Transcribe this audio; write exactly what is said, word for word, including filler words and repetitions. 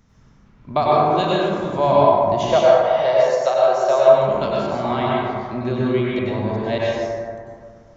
But with little thought, the shop has started selling products online and delivering them with less.